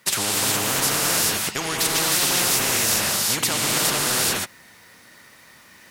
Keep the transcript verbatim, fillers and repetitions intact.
It works just the way it's made. You tell me it's